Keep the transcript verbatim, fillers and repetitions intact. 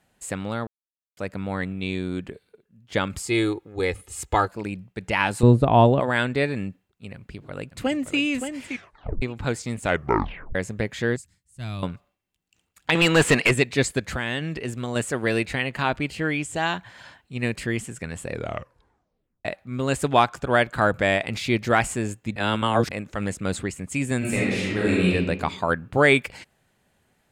similar, like a more nude jumpsuit with sparkly bedazzles all around it. And, you know, people were like, twinsies. Twinsies. People posting sidebars and pictures. So, I mean, listen, is it just the trend? Is Melissa really trying to copy Teresa? You know, Teresa's going to say that. Melissa walked the red carpet and she addresses the um from this most recent season, saying she really needed like a hard break.